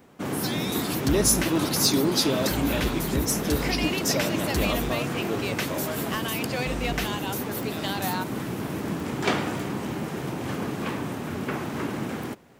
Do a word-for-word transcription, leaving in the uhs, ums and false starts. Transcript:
Im letzten Produktionsjahr ging eine begrenzte Stückzahl nach Japan über den Bau.